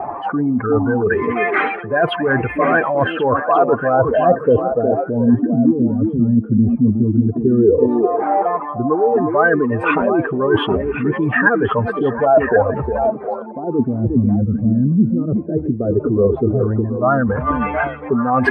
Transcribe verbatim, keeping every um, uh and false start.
Extreme durability. That's where Defy Offshore Fiberglass Access Platforms utilize non-traditional building materials. The marine environment is highly corrosive, wreaking havoc on steel platforms. Fiberglass, on the other hand, is not affected by the corrosive marine environment. From non